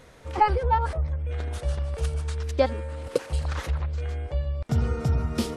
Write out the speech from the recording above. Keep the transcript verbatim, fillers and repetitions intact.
Chân